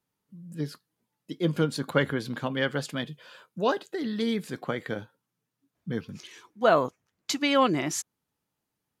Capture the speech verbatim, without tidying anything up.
this, the influence of Quakerism can't be overestimated. Why did they leave the Quaker movement? Well, to be honest,